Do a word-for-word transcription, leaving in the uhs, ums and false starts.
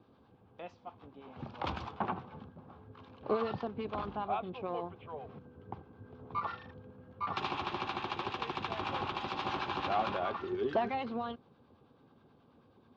Best fucking game. Oh, there's some people on top of control. Patrol. That guy's one.